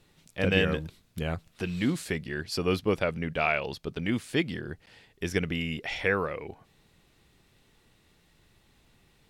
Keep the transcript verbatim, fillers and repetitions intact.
And That'd then yeah. the new figure, so those both have new dials, but the new figure is going to be Harrow.